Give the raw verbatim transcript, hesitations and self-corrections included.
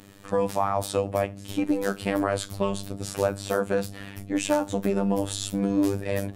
profile, so by keeping your camera as close to the sled surface, your shots will be the most smooth and